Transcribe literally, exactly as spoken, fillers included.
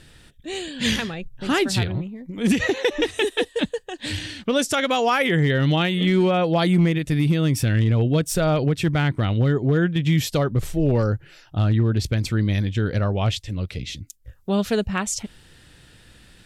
Hi, Mike. Thanks Hi, for Jill. Having me here. Well, let's talk about why you're here and why you uh, why you made it to the Healing Center. You know, what's uh, what's your background? Where where did you start before uh, you were a dispensary manager at our Washington location? Well, for the past ten